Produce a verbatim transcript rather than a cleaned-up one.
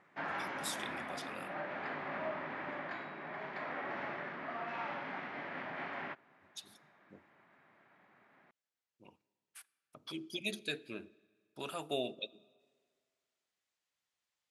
바꿀 수 있는 거잖아. 어. 아, 불, 불 해도 돼, 불. 불하고,